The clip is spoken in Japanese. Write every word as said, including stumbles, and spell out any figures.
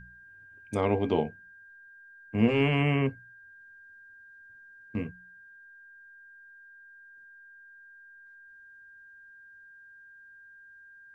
なるほど。うーん。うん。